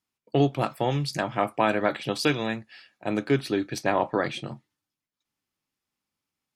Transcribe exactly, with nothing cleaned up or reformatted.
All platforms now have bidirectional signalling, and the goods loop is now operational.